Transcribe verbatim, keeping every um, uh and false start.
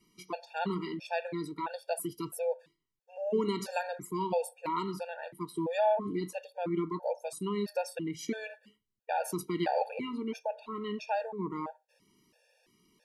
spontan eine Entscheidung ja so gar nicht, dass ich das so monatelang im Voraus plane, sondern einfach so, ja, jetzt hätte ich mal wieder Bock auf was Neues, das finde ich schön. Ja, ist das bei dir auch eher so eine spontane Entscheidung, oder?